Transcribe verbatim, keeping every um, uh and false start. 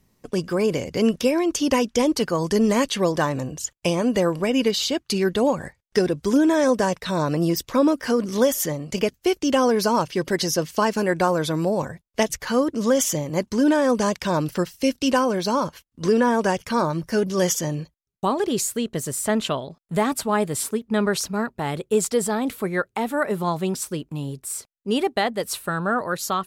graded and guaranteed identical to natural diamonds. And they're ready to ship to your door. Go to Blue Nile dot com and use promo code LISTEN to get fifty dollars off your purchase of five hundred dollars or more. That's code LISTEN at Blue Nile dot com for fifty dollars off. Blue Nile dot com, code LISTEN. Quality sleep is essential. That's why the Sleep Number Smart Bed is designed for your ever-evolving sleep needs. Need a bed that's firmer or softer